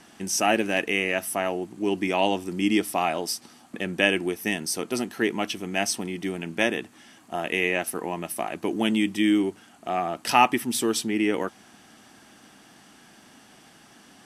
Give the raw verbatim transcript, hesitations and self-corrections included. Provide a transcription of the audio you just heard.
Inside of that A A F file will be all of the media files embedded within, so it doesn't create much of a mess when you do an embedded uh, A A F or O M F I. But when you do uh, copy from source media or